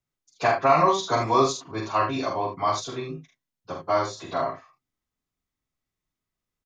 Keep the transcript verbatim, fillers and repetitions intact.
Capranos conversed with Hardy about mastering the bass guitar.